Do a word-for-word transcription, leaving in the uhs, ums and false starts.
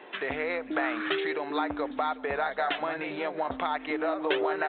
The headbang, treat them like a bop it. I got money in one pocket, other one